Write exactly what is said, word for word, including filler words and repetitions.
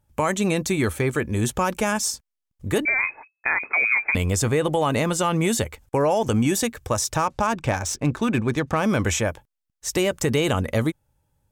Barging into your favorite news podcasts? Good is available on Amazon Music for all the music plus top podcasts included with your Prime membership. Stay up to date on every